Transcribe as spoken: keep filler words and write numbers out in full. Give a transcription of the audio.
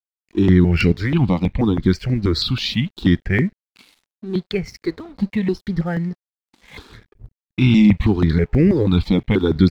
Et aujourd'hui, on va répondre à une question de Sushi qui était... Mais qu'est-ce que donc que le speedrun? Et pour y répondre, on a fait appel à deux